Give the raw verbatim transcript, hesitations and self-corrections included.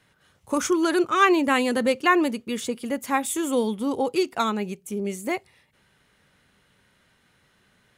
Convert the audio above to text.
Koşulların aniden ya da beklenmedik bir şekilde ters yüz olduğu o ilk ana gittiğimizde